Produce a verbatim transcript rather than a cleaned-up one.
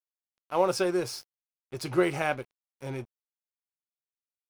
I want to say this. It's a great habit, and it